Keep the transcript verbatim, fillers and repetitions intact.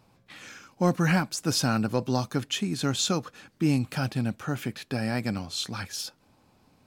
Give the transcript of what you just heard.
Or perhaps the sound of a block of cheese or soap being cut in a perfect diagonal slice.